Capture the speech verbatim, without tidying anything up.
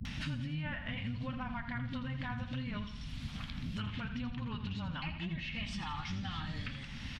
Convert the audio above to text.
O que fazia guardava a carne toda em casa para eles. Repartiam por outros ou não? É que não esqueçam, não.